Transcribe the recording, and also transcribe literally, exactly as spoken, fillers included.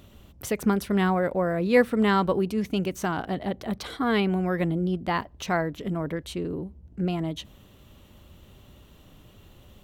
six months from now or, or a year from now, but we do think it's a, a, a time when we're going to need that charge in order to manage.